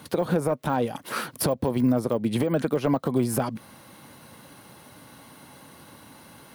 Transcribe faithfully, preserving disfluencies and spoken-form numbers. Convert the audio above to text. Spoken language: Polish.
trochę zataja, co powinna zrobić. Wiemy tylko, że ma kogoś zabić.